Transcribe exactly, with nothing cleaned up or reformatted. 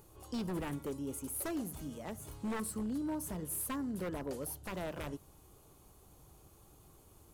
Y durante dieciséis días nos unimos alzando la voz para erradicar